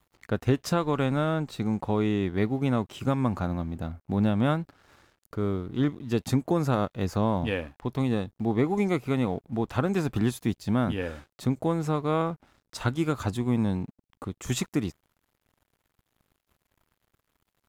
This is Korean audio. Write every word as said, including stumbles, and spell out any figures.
그러니까 대차 거래는 지금 거의 외국인하고 기관만 가능합니다. 뭐냐면 그 일, 이제 증권사에서 예. 보통 이제 뭐 외국인과 기관이 뭐 다른 데서 빌릴 수도 있지만 예. 증권사가 자기가 가지고 있는 그 주식들이